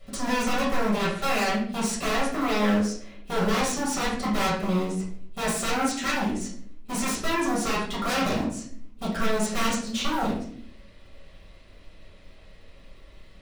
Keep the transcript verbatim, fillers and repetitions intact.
To his uncle Fred, he scales the rails, he hoists himself to balconies, he ascends trees, he suspends himself to gratings, he climbs fast to chimneys.